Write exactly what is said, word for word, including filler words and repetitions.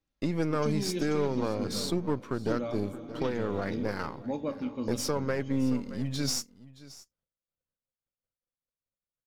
Even though he's still a super productive player right now. And so maybe you just